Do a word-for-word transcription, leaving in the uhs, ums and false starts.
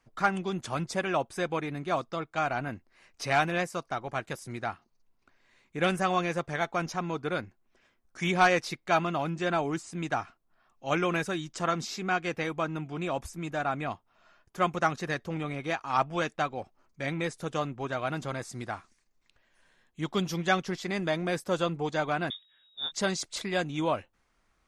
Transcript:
북한군 전체를 없애버리는 게 어떨까라는 제안을 했었다고 밝혔습니다. 이런 상황에서 백악관 참모들은 귀하의 직감은 언제나 옳습니다. 언론에서 이처럼 심하게 대우받는 분이 없습니다라며 트럼프 당시 대통령에게 아부했다고 맥메스터 전 보좌관은 전했습니다. 육군 중장 출신인 맥메스터 전 보좌관은 이천십칠 년 이월